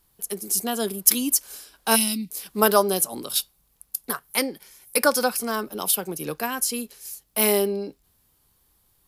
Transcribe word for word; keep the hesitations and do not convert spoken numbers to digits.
Het is net een retreat, um, maar dan net anders. Nou, en ik had de dag daarna een afspraak met die locatie. En